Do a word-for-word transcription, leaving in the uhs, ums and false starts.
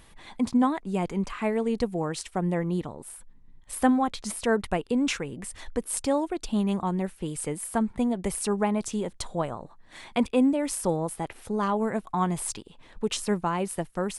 and not yet entirely divorced from their needles. Somewhat disturbed by intrigues, but still retaining on their faces something of the serenity of toil, and in their souls that flower of honesty which survives the first